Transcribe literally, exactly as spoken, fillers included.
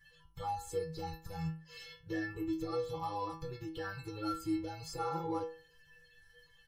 prasejahtera dan berbicara soal pendidikan generasi bangsa.